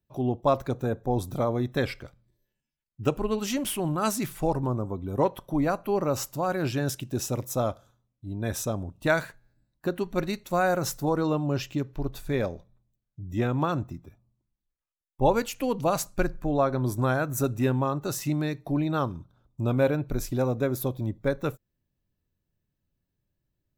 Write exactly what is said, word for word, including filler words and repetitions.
ако лопатката е по-здрава и тежка. Да продължим с онази форма на въглерод, която разтваря женските сърца, и не само тях, като преди това е разтворила мъжкия портфейл – диамантите. Повечето от вас, предполагам, знаят за диаманта с име Кулинан, намерен през хиляда деветстотин и пета